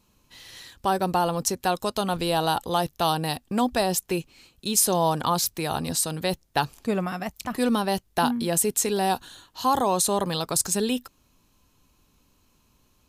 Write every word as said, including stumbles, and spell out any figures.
paikan päällä, mutta sitten täällä kotona vielä laittaa ne nopeasti isoon astiaan, jossa on vettä. Kylmää vettä. Kylmää vettä mm. ja sitten silleen haroo sormilla, koska se lik...